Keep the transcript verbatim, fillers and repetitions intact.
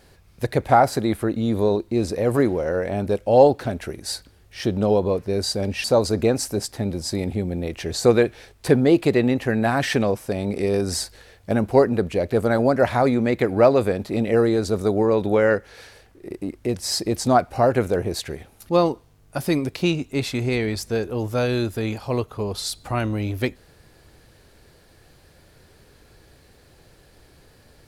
the capacity for evil is everywhere, and that all countries should know about this and themselves against this tendency in human nature. So that to make it an international thing is an important objective, and I wonder how you make it relevant in areas of the world where it's it's not part of their history. Well, I think the key issue here is that although the Holocaust's primary victim